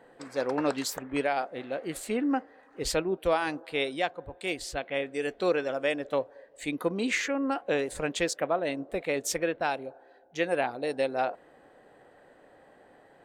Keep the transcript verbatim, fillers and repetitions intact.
zero uno distribuirà il, il film, e saluto anche Jacopo Chessa, che è il direttore della Veneto Film Commission, e Francesca Valente, che è il segretario generale della